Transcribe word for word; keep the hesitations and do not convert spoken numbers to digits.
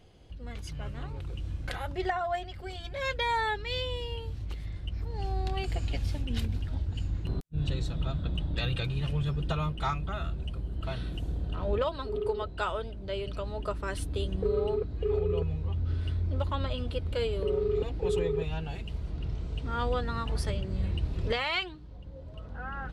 Months pa na. Grabe laway ni Queen. Dami. Uy, kakit sa baby ko. Sa isa ka. Dari kagina kung sabot talagang kangka. Kan. Ang ulo, manggod ko magkaon. Dayon ka mo, ka-fasting mo. Ang ulo mo ka. Baka maingkit kayo. Ano, masuyag ba yung ano eh? Naawa lang ako sa inyo. Leng!